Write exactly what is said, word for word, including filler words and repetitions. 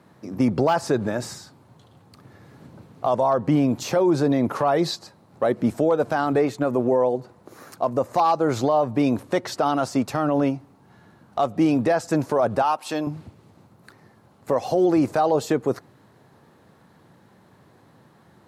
the blessedness of our being chosen in Christ, right, before the foundation of the world, of the Father's love being fixed on us eternally, of being destined for adoption, for holy fellowship with